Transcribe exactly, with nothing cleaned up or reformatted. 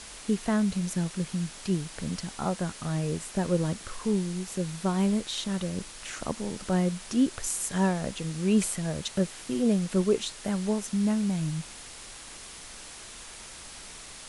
He found himself looking deep into other eyes that were like pools of violet shadow, troubled by a deep surge and resurge of feeling for which there was no name.